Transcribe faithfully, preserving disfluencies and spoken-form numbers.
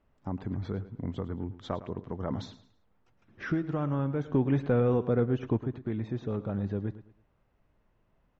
ამ თემაზე მომზადებულ საავტორო პროგრამას. შვიდ ნოემბერს Google-ის დეველოპერების ჯგუფი თბილისის ორგანიზებით